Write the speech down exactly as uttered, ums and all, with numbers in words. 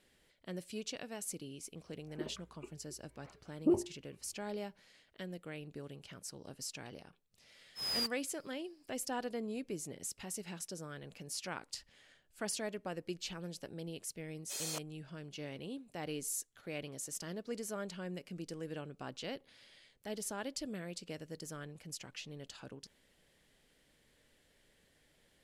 and the future of our cities, including the national conferences of both the Planning Institute of Australia and the Green Building Council of Australia. And recently, they started a new business, Passive House Design and Construct. Frustrated by the big challenge that many experience in their new home journey, that is, creating a sustainably designed home that can be delivered on a budget, they decided to marry together the design and construction in a total